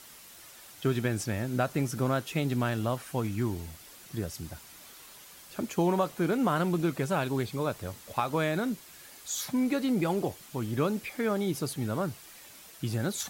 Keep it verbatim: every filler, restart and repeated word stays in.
조지 벤슨의 Nothing's Gonna Change My Love For You 들이었습니다. 참 좋은 음악들은 많은 분들께서 알고 계신 것 같아요. 과거에는 숨겨진 명곡 뭐 이런 표현이 있었습니다만 이제는 숨